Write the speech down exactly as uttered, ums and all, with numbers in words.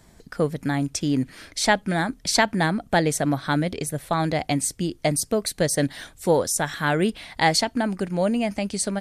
COVID nineteen. Shabnam, Shabnam Palisa Mohammed is the founder and, spe- and spokesperson for Sahari. Uh, Shabnam, good morning and thank you so much